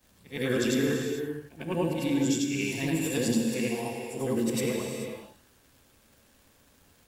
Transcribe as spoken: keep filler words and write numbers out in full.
Here's I want to use a handful of tail over the tail.